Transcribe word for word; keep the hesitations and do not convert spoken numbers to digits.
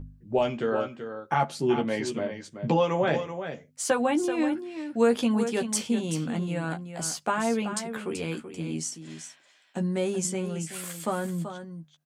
wonder, wonder absolute, absolute amazement, amazement, blown away. Blown away. So when so you're when you working with working your team, with your team and you're, and you're aspiring, aspiring to create, to create these amazingly, amazingly fun, fun